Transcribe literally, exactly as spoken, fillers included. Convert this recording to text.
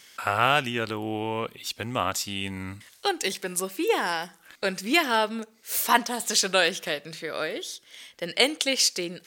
Hallihallo, ich bin Martin. Und ich bin Sophia. Und wir haben fantastische Neuigkeiten für euch, denn endlich stehen